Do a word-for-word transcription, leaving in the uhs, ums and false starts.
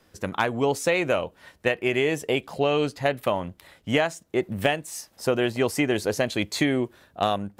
I will say though that it is a closed headphone. Yes, it vents, so there's you'll see there's essentially two um,